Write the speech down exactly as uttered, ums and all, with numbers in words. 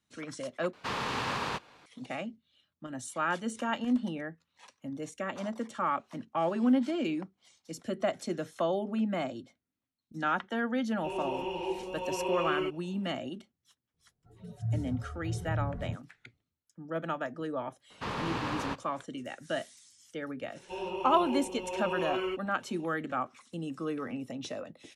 three and said, open. Okay, I'm going to slide this guy in here and this guy in at the top. And all we want to do is put that to the fold we made. Not the original fold, but the score line we made. And then crease that all down. I'm rubbing all that glue off. I need to be using a cloth to do that, but there we go. All of this gets covered up. We're not too worried about any glue or anything showing.